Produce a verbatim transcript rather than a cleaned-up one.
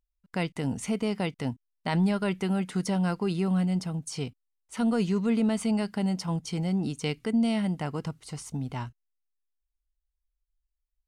갈등, 세대 갈등, 남녀 갈등을 조장하고 이용하는 정치, 선거 유불리만 생각하는 정치는 이제 끝내야 한다고 덧붙였습니다.